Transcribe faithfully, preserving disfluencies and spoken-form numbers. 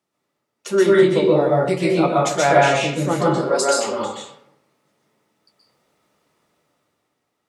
Three, Three people are picking up trash in front of the restaurant.